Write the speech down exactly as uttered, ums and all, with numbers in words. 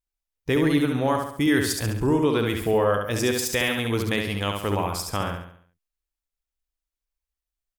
They were even more fierce and brutal than before, as if Stanley was making up for lost time.